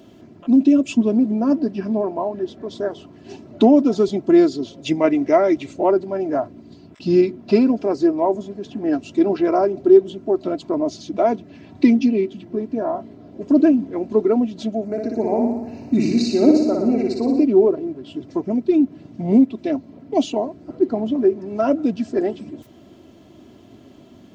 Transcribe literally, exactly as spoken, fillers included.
Não tem absolutamente nada de anormal nesse processo. Todas as empresas de Maringá e de fora de Maringá que queiram trazer novos investimentos, queiram gerar empregos importantes para a nossa cidade, têm direito de pleitear o Prodem. É um programa de desenvolvimento econômico que existe antes da minha gestão anterior ainda. Esse programa tem muito tempo. Nós só aplicamos a lei, nada diferente disso.